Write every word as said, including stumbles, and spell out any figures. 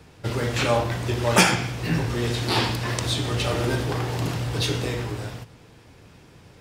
A great job deploying appropriately the supercharger network. What's your take on that?